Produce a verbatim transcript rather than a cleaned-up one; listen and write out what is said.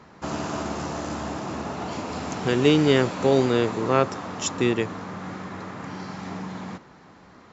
линия полный влад четыре